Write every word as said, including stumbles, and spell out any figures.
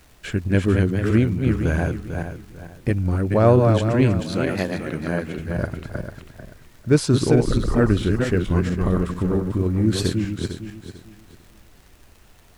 Should never have dreamed of that. In my wildest dreams I hadn't imagined that. This is all an artisanship on the part of colloquial usage.